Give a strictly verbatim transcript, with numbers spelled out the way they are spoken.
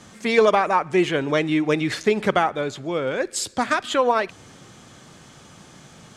feel about that vision when you, when you think about those words? Perhaps you're like,